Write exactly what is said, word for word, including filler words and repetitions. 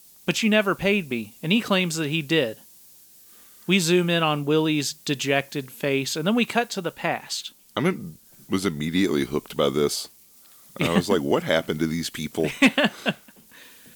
But you never paid me, and he claims that he did. We zoom in on Willie's dejected face, and then we cut to the past. I mean, was immediately hooked by this. I was like, what happened to these people?